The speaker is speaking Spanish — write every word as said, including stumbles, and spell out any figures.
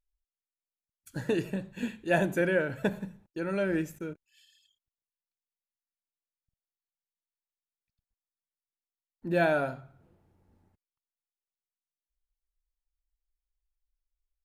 Ya, en serio. Yo no lo he visto. Ya.